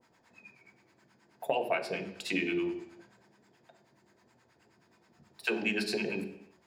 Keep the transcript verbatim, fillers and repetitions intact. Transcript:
qualifies him to to lead us in, in